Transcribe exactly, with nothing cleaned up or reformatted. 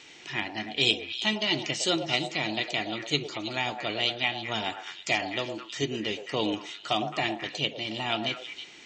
ผ่านั่นเองทางด้านกระทรวงแผนการและการลงทุนของลาวก็รายงานว่าการลงทุนโดยตรงของต่างประเทศในลาวใน